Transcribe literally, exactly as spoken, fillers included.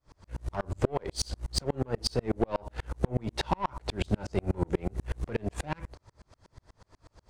our voice. Someone might say, well, when we talk, there's nothing moving, but in fact,